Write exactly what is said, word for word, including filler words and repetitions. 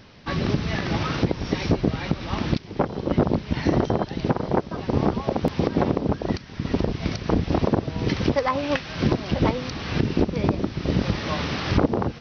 Thật đây không?